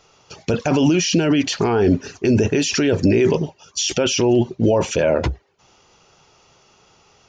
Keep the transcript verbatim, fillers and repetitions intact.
but evolutionary time in the history of naval special warfare.